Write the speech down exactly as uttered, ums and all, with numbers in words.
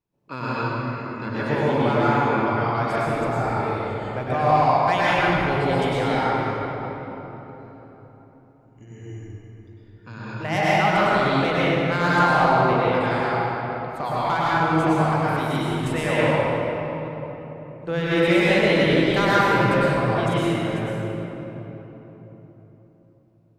อ่าอย่าง พวกโครงบ้านประมาณร้อยสามสิบองศาเลยแล้วก็ไม่ให้มันโค้งเฉียงและนอกจากนี้เป็นหน้าจอเลยนะครับสองพันคูณสองพันสี่สิบพิกเซลโดยเรฟเฟรนซ์เก้าสิบเจ็ดของยี่สิบ